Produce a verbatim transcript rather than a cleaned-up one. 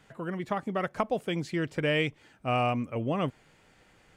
We're going to be talking about a couple things here today. Um, one of